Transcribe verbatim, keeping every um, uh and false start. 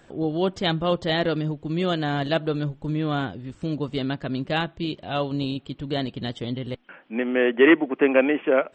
wowote ambao tayari wamehukumiwa na labda wamehukumiwa vifungo vya miaka mingapi au ni kitu gani kinachoendelea? Nimejaribu kutenganisha